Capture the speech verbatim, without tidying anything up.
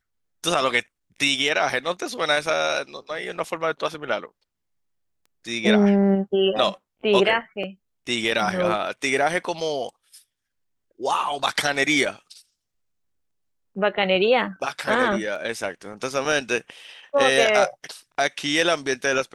Tú sabes, lo que tigueraje, ¿no te suena esa? No, no hay una forma de tú asimilarlo. Tigueraje. Mm, No, no, ok. tigraje, Tigueraje, no, ajá. Tigueraje como, wow, bacanería. bacanería. Ah, Bacanería, exacto. Entonces, eh, como a- que, aquí el ambiente de las